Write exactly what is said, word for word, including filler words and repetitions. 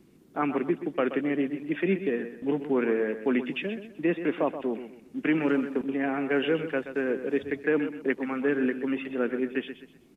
Am vorbit cu partenerii din diferite grupuri politice despre faptul, în primul rând, că ne angajăm ca să respectăm recomandările Comisiei de la Veneția